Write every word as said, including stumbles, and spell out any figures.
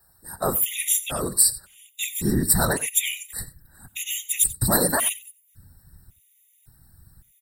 a few notes, you tell a joke, and you just play that.